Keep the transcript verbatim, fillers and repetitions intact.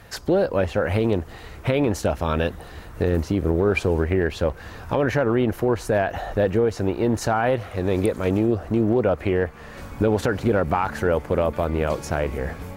split, well, I start hanging, hanging stuff on it, and it's even worse over here. So I'm going to try to reinforce that, that joist on the inside and then get my new, new wood up here. Then we'll start to get our box rail put up on the outside here.